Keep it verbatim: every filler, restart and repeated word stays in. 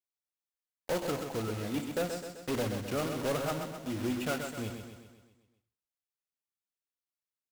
Otros colonialistas eran John Gorham y Richard Smith.